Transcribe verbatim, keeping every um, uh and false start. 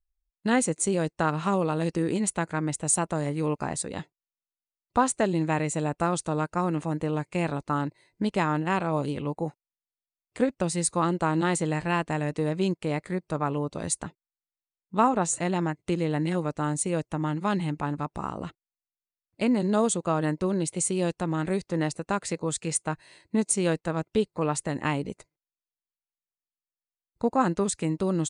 Naiset sijoittaa haulla löytyy Instagramista satoja julkaisuja. Pastellinvärisellä taustalla kaunofontilla kerrotaan, mikä on R O I-luku. Kryptosisko antaa naisille räätälöityjä vinkkejä kryptovaluutoista. Vauras elämä -tilillä neuvotaan sijoittamaan vanhempainvapaalla. Ennen nousukauden tunnisti sijoittamaan ryhtyneestä taksikuskista, nyt sijoittavat pikkulasten äidit. Kukaan tuskin tunnustaa